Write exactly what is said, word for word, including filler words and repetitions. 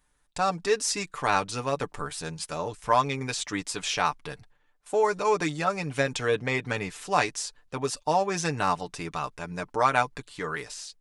Tom did see crowds of other persons, though, thronging the streets of Shopton, for though the young inventor had made many flights, there was always a novelty about them that brought out the curious.